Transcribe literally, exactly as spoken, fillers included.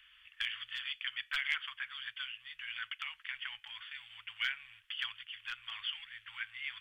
Je vous dirais que mes parents sont allés aux États-Unis deux ans plus tard, puis quand ils ont passé aux douanes, puis qu'ils ont dit qu'ils venaient de Mansour, les douaniers ont